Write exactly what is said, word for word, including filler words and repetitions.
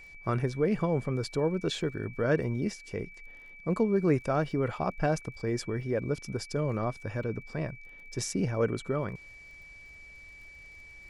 On his way home from the store with the sugar, bread, and yeast cake, Uncle Wiggily thought he would hop past the place where he had lifted the stone off the head of the plant to see how it was growing.